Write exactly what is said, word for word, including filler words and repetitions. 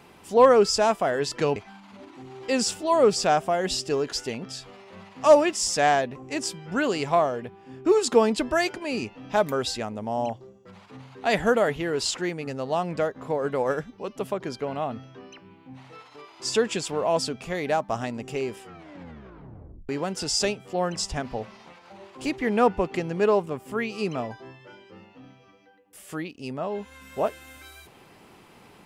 Fluoro Sapphires go... Is Fluoro Sapphire still extinct? Oh, it's sad. It's really hard. Who's going to break me? Have mercy on them all. I heard our heroes screaming in the long dark corridor. What the fuck is going on? Searches were also carried out behind the cave. We went to Saint Florence Temple. Keep your notebook in the middle of a free emo. Free emo? What?